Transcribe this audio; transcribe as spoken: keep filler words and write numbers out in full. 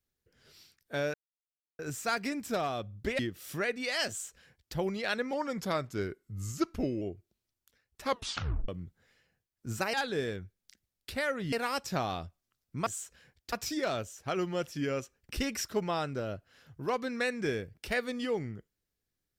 Äh, Saginta, B, Freddy S, Tony Anemonentante, Zippo, Tapschirm, Seile, Carrie, Rata, Mas, Matthias, hallo Matthias, Keks Commander, Robin Mende, Kevin Jung,